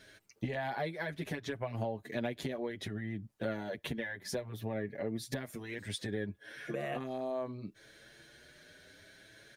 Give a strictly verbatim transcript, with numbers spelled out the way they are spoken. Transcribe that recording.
Yeah, I, I have to catch up on Hulk, and I can't wait to read uh, Canary, because that was what I, I was definitely interested in. Man. Um,